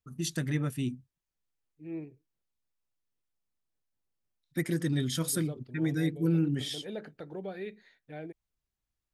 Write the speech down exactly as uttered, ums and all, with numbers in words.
مفيش تجربة فيه. امم فكرة إن الشخص اللي بالظبط، ما قدامي هو ده ما يكون بنقول مش بنقل لك التجربه ايه يعني.